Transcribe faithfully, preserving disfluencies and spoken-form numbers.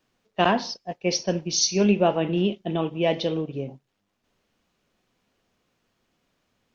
En tot cas, aquesta ambició li va venir en el viatge a l'Orient.